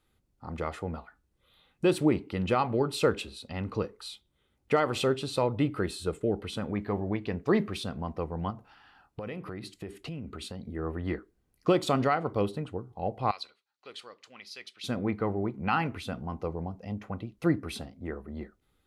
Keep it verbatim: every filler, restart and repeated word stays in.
I'm Joshua Miller. This week in job board searches and clicks, driver searches saw decreases of four percent week over week and three percent month over month, but increased fifteen percent year over year. Clicks on driver postings were all positive. Clicks were up twenty-six percent week over week, nine percent month over month, and twenty-three percent year over year.